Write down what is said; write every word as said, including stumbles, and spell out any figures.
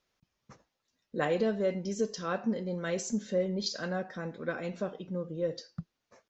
Leider werden diese Taten in den meisten Fällen nicht anerkannt oder einfach ignoriert.